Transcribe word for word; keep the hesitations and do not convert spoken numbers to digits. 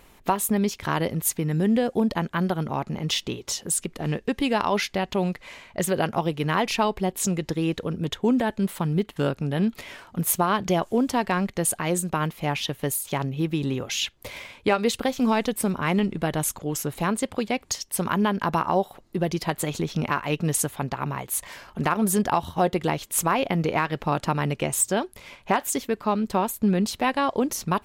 was nämlich gerade in Swinemünde und an anderen Orten entsteht. Es gibt eine üppige Ausstattung, es wird an Originalschauplätzen gedreht und mit Hunderten von Mitwirkenden, und zwar der Untergang des Eisenbahnfährschiffes Jan Heveliusz. Ja, und wir sprechen heute zum einen über das große Fernsehprojekt, zum anderen aber auch über die tatsächlichen Ereignisse von damals. Und darum sind auch heute gleich zwei N D R-Reporter meine Gäste. Herzlich willkommen Thorsten Münchberger und Matt